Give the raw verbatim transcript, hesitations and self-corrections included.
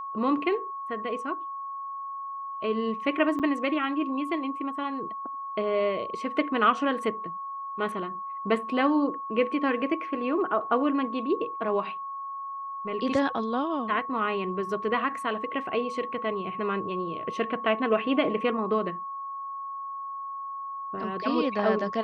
ممكن تصدقي صح. الفكره بس بالنسبه لي عندي الميزه ان انت مثلا آه، شفتك من عشرة لستة مثلا، بس لو جبتي تارجتك في اليوم أو اول ما تجيبيه روحي، ايه مالكيش ده؟ الله. ساعات معين بالظبط. ده عكس على فكره في اي شركه تانية، احنا مع يعني الشركه بتاعتنا الوحيده اللي فيها الموضوع ده، فده اوكي، مريح ده ده قوي.